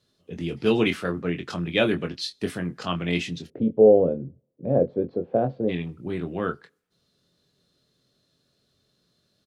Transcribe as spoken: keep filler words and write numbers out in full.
the ability for everybody to come together, but it's different combinations of people. And yeah, it's, it's a fascinating way to work.